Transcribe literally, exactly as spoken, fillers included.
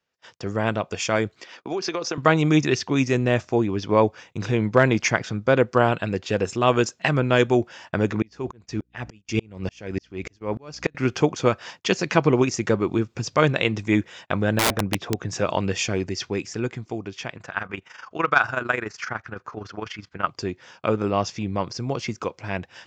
to round up the show. We've also got some brand new music to squeeze in there for you as well, including brand new tracks from Bella Brown and the Jealous Lovers, Emma Noble, and we're going to be talking to Abby Jean on the show this week as well. We were scheduled to talk to her just a couple of weeks ago, but we've postponed that interview, and we're now going to be talking to her on the show this week. So looking forward to chatting to Abby all about her latest track and, of course, what she's been up to over the last few months and what she's got planned